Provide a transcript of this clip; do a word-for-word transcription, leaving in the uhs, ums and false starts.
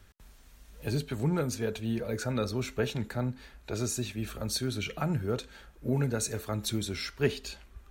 Es ist bewundernswert, wie Alexander so sprechen kann, dass es sich wie Französisch anhört, ohne dass er Französisch spricht.